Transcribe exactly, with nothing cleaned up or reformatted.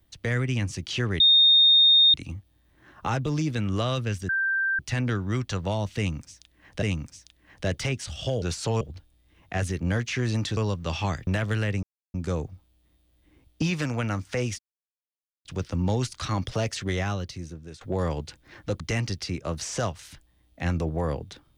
prosperity and security. I believe in love as the tender root of all things, things that takes hold of the soul as it nurtures into the soul of the heart, never letting go. Even when I'm faced with the most complex realities of this world, the identity of self and the world.